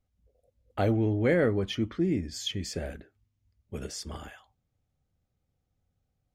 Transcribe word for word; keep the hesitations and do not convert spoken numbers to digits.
"I will wear what you please," she said, with a smile.